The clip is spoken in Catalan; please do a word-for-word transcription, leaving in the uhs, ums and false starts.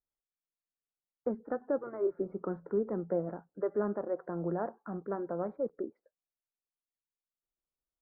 Es tracta d'un edifici construït en pedra, de planta rectangular, amb planta baixa i pis.